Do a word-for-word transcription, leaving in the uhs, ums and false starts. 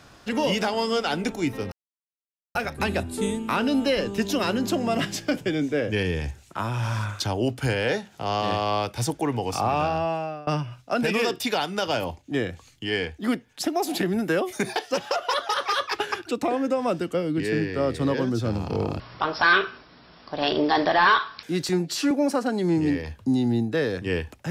그리고 이 당황은 안 듣고 있어. 아, 그러니까 아는데 대충 아는 척만 하셔야 되는데. 네. 아, 자 오 패 아 네. 다섯 골을 먹었습니다. 아, 아 배너답 티가 안 나가요. 예, 예. 이거 생방송 재밌는데요? 저 다음에도 하면 안 될까요? 이거 예, 재밌다. 전화 걸면서 자. 하는 거. 빵상 그래 인간들아. 이 지금 칠공사사 님인데. 예.